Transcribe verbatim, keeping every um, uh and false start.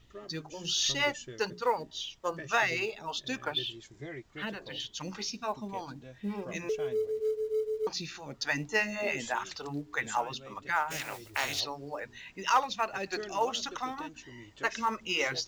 natuurlijk ontzettend trots, want wij als Tukkers hadden dus het Songfestival gewonnen. En voor Twente en de Achterhoek en alles bij elkaar en ook IJssel en, en alles wat uit het oosten kwam, dat kwam eerst.